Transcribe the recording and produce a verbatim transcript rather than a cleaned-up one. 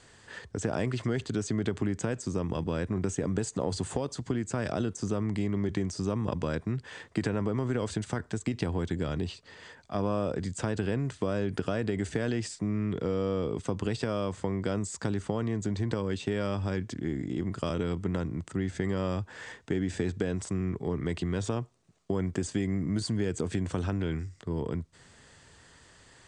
dass er eigentlich möchte, dass sie mit der Polizei zusammenarbeiten und dass sie am besten auch sofort zur Polizei alle zusammengehen und mit denen zusammenarbeiten, geht dann aber immer wieder auf den Fakt, das geht ja heute gar nicht. Aber die Zeit rennt, weil drei der gefährlichsten äh, Verbrecher von ganz Kalifornien sind hinter euch her, halt äh, eben gerade benannten Three Finger, Babyface Benson und Mackie Messer. Und deswegen müssen wir jetzt auf jeden Fall handeln. So, und